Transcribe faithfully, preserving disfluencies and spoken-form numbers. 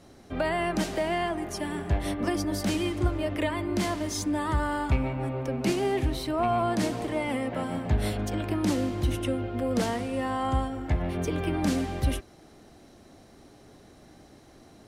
Метелиця, блисну світлом, як рання весна. А тобі ж усього не треба, тільки миттю, щоб була я, тільки миттю.